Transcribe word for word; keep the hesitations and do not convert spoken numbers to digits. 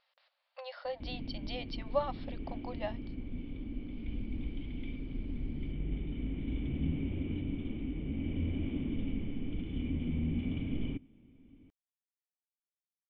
Не ходите, дети, в Африку гулять.